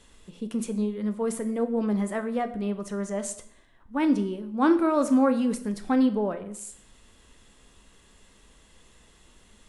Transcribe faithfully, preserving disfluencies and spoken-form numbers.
He continued in a voice that no woman has ever yet been able to resist. Wendy, one girl is more use than twenty boys.